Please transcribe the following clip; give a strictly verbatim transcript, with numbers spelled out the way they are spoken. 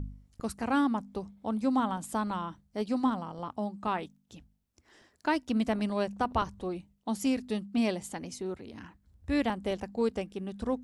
koska Raamattu on Jumalan sanaa ja Jumalalla on kaikki. Kaikki, mitä minulle tapahtui, on siirtynyt mielessäni syrjään. Pyydän teiltä kuitenkin nyt